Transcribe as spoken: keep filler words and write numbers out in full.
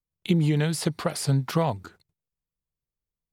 immunosuppressant drug.